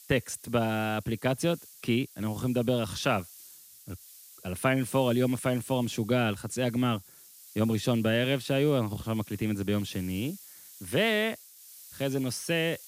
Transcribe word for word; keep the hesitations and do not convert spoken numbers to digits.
טקסט באפליקציות, כי אנחנו הולכים לדבר עכשיו על הפיינל פור, על יום הפיינל פור המשוגע, על חצי הגמר, יום ראשון בערב שהיו, אנחנו עכשיו מקליטים את זה ביום שני, ואחרי זה נושא